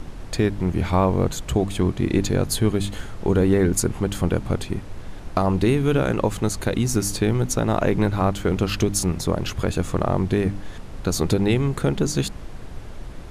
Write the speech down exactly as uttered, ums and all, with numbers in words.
Universitäten wie Harvard, Tokio, die E T H Zürich oder Yale sind mit von der Partie. A M D würde ein offenes K I-System mit seiner eigenen Hardware unterstützen, so ein Sprecher von A M D. Das Unternehmen könnte sich